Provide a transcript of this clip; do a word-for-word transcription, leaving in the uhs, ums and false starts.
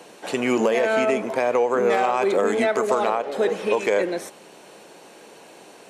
Can you lay no, a heating pad over it no, or not, we, or we you prefer not? Put heat okay. in the